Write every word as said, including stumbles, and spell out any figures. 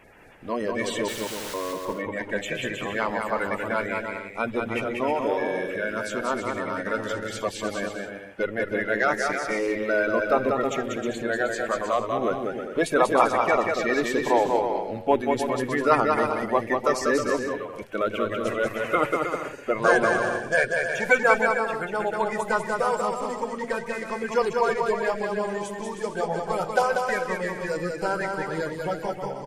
Noi adesso uh, come N H C ci troviamo a fare le finali under diciannove, finali nazionali, quindi è una grande soddisfazione per me e per i ragazzi, e l'ottanta per cento di questi ragazzi fanno la A due. Questa è la base. È chiaro che se adesso provo un po' di disponibilità, metti qualche tassetto e te la giochi per la A. Ci fermiamo, ci fermiamo un po' di istanti, alcuni comunicati commerciali, poi ritorniamo di nuovo in studio, abbiamo ancora tanti argomenti da trattare come